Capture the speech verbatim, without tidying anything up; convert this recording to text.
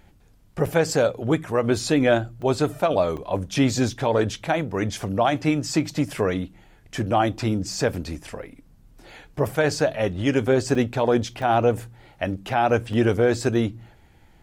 Professor Wickramasinghe was a Fellow of Jesus College, Cambridge from nineteen sixty-three to nineteen seventy-three. Professor at University College Cardiff and Cardiff University,